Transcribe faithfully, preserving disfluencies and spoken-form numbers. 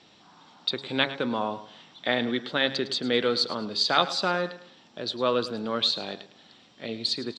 to connect them all, and we planted tomatoes on the south side as well as the north side. And you can see the